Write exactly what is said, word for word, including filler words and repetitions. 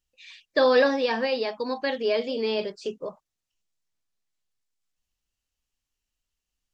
Todos los días veía cómo perdía el dinero, chicos.